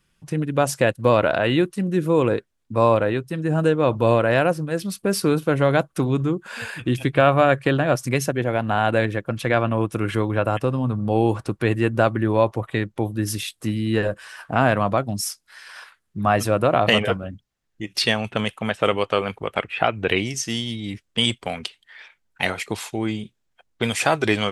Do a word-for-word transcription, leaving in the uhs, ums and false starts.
O time de basquete, bora. Aí o time de vôlei, bora. Aí o time de handebol, bora. Aí eram as mesmas pessoas para jogar tudo e ficava aquele negócio. Ninguém sabia jogar nada. Já quando chegava no outro jogo já tava todo mundo morto, perdia W O porque o povo desistia. Ah, era uma bagunça. Mas eu adorava Ainda. também. E tinha um também que começaram a botar, eu lembro que botaram xadrez e ping-pong. Aí eu acho que eu fui, fui no xadrez,